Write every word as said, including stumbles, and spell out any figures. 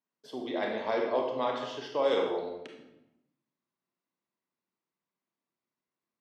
sowie eine halbautomatische Steuerung.